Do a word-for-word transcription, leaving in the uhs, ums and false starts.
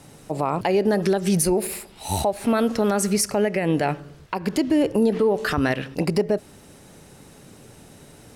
A jednak dla widzów Hoffman to nazwisko legenda. A gdyby nie było kamer, gdyby